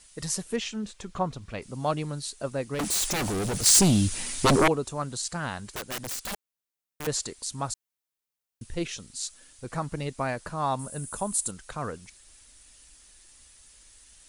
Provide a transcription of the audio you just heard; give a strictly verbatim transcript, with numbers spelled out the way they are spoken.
It is sufficient to contemplate the monuments of their great struggle with the sea in order to understand that their distinct characteristics must be patience, accompanied by a calm and constant courage.